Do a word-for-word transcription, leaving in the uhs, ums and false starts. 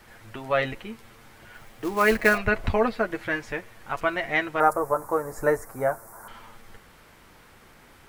Do while की। Do while के अंदर थोड़ा सा डिफरेंस है, अपन ने एन बराबर वन को इनिशियलाइज किया,